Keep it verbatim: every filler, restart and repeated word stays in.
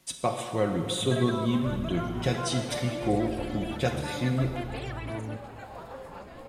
C'est parfois le pseudonyme de Cathy Tricot ou Catherine